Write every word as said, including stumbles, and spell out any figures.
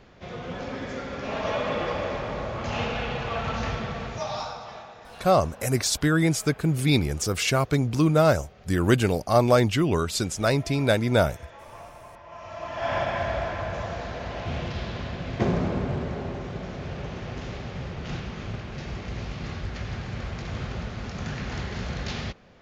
Come and experience the convenience of shopping Blue Nile, the original online jeweler since nineteen ninety-nine.